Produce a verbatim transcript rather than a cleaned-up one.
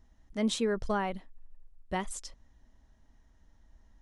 Then she replied, "Best."